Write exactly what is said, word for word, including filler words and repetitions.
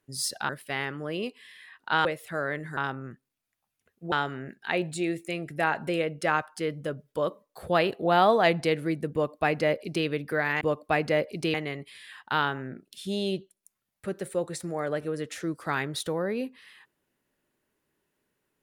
her family uh, with her and her um um I do think that they adapted the book quite well. I did read the book by De- David Grann book by De- Dan and um he put the focus more like it was a true crime story.